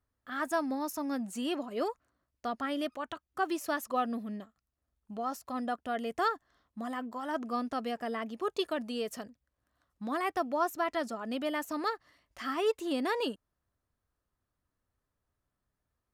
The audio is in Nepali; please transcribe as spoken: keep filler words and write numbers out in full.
आज मसँग जे भयो, तपाईँले पटक्क विश्वास गर्नुहुन्न। बस कन्डक्टरले त मलाई गलत गन्तव्यका लागि पो टिकट दिएछन्। मलाई त बसबाट झर्ने बेलासम्म थाहै थिएन नि!